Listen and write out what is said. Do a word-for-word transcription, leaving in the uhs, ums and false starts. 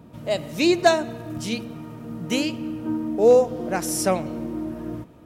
É vida de, de oração.